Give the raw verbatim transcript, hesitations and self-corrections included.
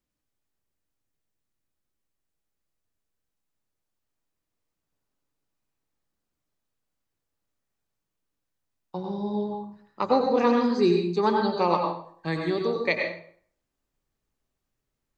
Oh, aku kurang sih. Cuman kalau Hanyo tuh kayak